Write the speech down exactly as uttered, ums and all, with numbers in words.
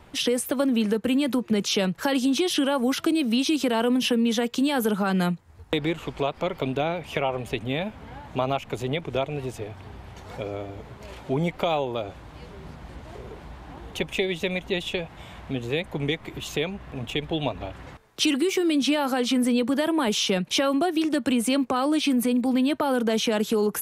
Шестован вилда принят упнычы. Харгинче шира вушкане вичи хирарымын шаммижа кине азырғаны. Бир шутлат бар, кымда хирарым сетне, манашка сетне бударны дезе. Уникал Чепчевич замертече, медзе кумбек всем учем пулманга. Чиргю шуменче ағал жинзене бұдармашы. Шауынба вилда призем палы жинзен бұлныне палырдашы археолог